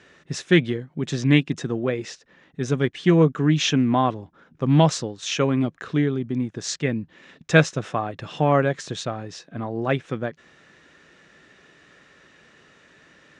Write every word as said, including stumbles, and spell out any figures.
His figure, which is naked to the waist, is of a pure Grecian model. The muscles, showing up clearly beneath the skin, testify to hard exercise and a life of exercise.